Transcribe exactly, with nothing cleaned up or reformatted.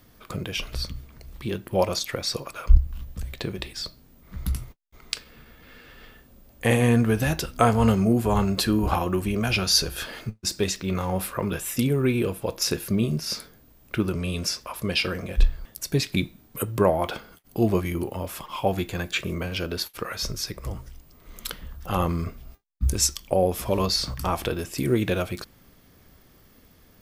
conditions, be it water stress or other activities. And with that, I want to move on to how do we measure S I F. It's basically now from the theory of what S I F means to the means of measuring it. It's basically a broad overview of how we can actually measure this fluorescent signal. Um, this all follows after the theory that I've explained.